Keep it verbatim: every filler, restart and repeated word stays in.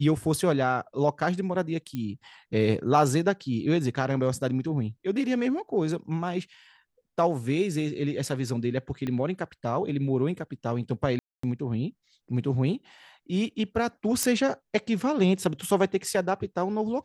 e eu fosse olhar locais de moradia aqui, é, lazer daqui, eu ia dizer, caramba, é uma cidade muito ruim. Eu diria a mesma coisa, mas talvez ele, essa visão dele é porque ele mora em capital, ele morou em capital, então para ele é muito ruim, muito ruim, e, e para tu seja equivalente, sabe? Tu só vai ter que se adaptar a um novo